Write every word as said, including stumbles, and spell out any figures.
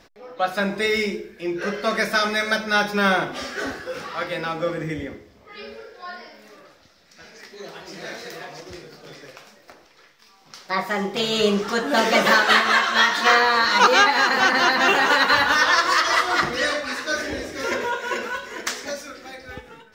बसंती, इन कुत्तों के सामने मत नाचना। Okay, now go with helium. बसंती, इन कुत्तों के सामने मत नाचना।